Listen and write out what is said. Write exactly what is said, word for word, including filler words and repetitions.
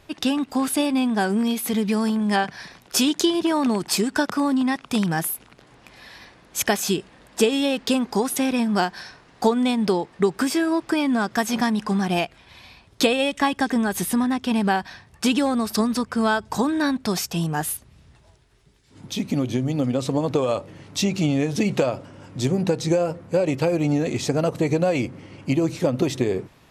県厚生年が運営する病院が地域医療の中核を担っています。しかし ジェイエー 県厚生連は今年度ろくじゅうおくえんの赤字が見込まれ、経営改革が進まなければ事業の存続は困難としています。地域の住民の皆様方は地域に根付いた自分たちがやはり頼りにしていかなくてはいけない医療機関として